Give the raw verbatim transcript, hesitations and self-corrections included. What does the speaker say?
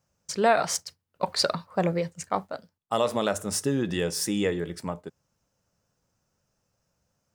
löst också, själva vetenskapen. Alla som har läst en studie ser ju liksom att